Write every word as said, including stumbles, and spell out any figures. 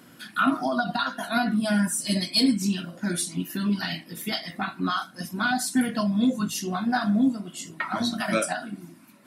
I'm all about the ambiance and the energy of a person. You feel me? Like if if I, my if my spirit don't move with you, I'm not moving with you. I don't gotta tell you.